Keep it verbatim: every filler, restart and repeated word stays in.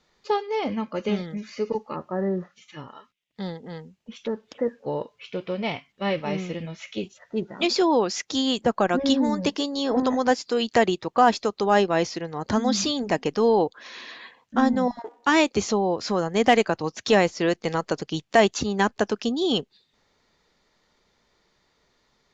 さんね、なんかで、うん、すごく明るいしさ、うんう人、結構人とね、ワイワん。イするうん。の好き、好きじゃで、ん。そう、好き。だから基本うん。的におね、友達といたりとか、人とワイワイするのは楽しうん。いんだけど、あの、うん。あえてそう、そうだね、誰かとお付き合いするってなった時、一対一になった時に、